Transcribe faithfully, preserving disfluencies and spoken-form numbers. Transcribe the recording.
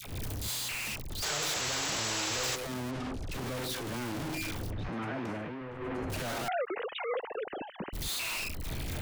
Sudan, Sudan, Somalia,